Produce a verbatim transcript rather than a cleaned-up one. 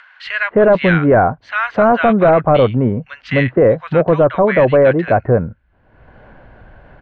चेरापुन्जीआ सा-सानजा भारतनि मोनसे मख'जाथाव दावबायारि गाथोन।